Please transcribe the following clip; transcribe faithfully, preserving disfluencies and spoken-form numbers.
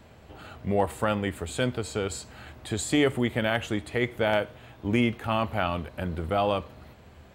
more friendly for synthesis, to see if we can actually take that lead compound and develop